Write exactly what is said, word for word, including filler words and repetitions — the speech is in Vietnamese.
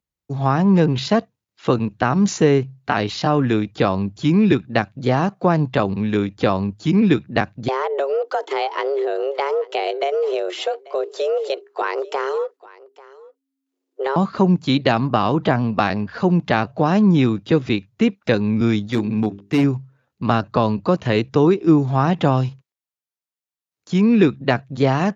Hóa ngân sách, phần tám C. Tại sao lựa chọn chiến lược đặt giá quan trọng? Lựa chọn chiến lược đặt giá đúng có thể ảnh hưởng đáng kể đến hiệu suất của chiến dịch quảng cáo. Nó không chỉ đảm bảo rằng bạn không trả quá nhiều cho việc tiếp cận người dùng mục tiêu, mà còn có thể tối ưu hóa roi. Chiến lược đặt giá